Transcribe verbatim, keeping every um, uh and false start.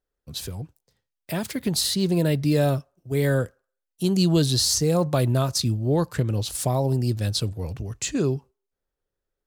Let's film. After conceiving an idea where Indy was assailed by Nazi war criminals following the events of World War Two,